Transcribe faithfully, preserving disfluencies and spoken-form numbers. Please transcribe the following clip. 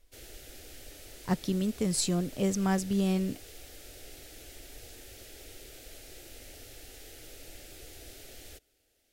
Aquí mi intención es más bien